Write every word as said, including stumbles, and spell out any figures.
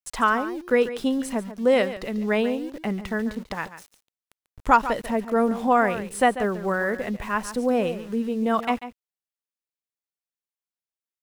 time, great kings had lived and reigned and turned to dust. Prophets had grown hoary, said their word, and passed away, leaving no echo.